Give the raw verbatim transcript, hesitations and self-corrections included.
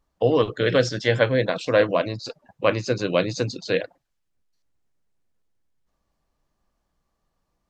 偶尔隔一段时间还会拿出来玩一阵，玩一阵子，玩一阵子这样。